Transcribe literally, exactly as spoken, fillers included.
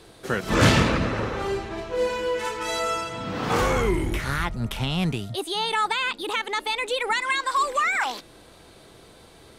Cotton candy. If you ate all that, you'd have enough energy to run around the whole world.